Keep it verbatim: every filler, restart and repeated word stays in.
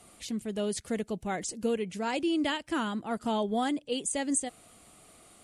For those critical parts, go to Dryden dot com or call one eight seven seven